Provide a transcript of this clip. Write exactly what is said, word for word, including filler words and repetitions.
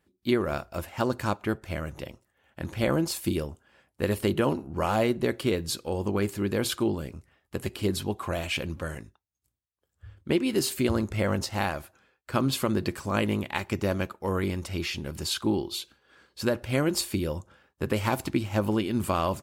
era of helicopter parenting, and parents feel that if they don't ride their kids all the way through their schooling, that the kids will crash and burn. Maybe this feeling parents have comes from the declining academic orientation of the schools, so that parents feel that they have to be heavily involved